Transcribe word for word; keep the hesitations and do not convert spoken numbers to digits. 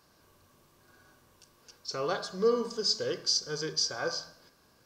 So let's move the sticks, as it says,